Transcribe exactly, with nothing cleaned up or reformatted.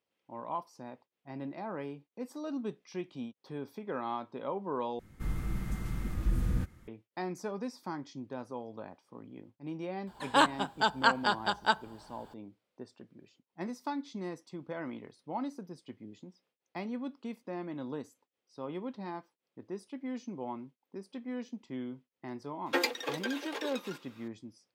or offset. And in array, it's a little bit tricky to figure out the overall. And so this function does all that for you. And in the end, again, it normalizes the resulting distribution. And this function has two parameters. One is the distributions, and you would give them in a list. So you would have the distribution one, distribution two, and so on. And each of those distributions